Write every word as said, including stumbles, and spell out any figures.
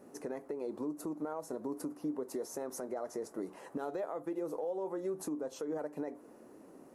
It's connecting a Bluetooth mouse and a Bluetooth keyboard to your Samsung Galaxy S three. Now there are videos all over YouTube that show you how to connect